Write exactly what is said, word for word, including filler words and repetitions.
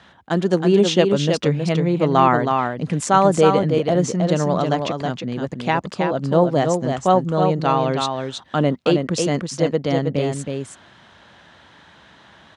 under the leadership, under the leadership of Mister Henry Villard, and consolidated, and consolidated in the Edison, Edison General, General Electric, Electric Company with a capital, with a capital of no less no than twelve million dollars on an eight percent dividend base.